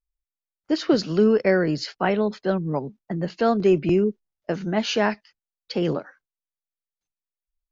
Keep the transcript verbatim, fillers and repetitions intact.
This was Lew Ayres' final film role and the film debut of Meshach Taylor.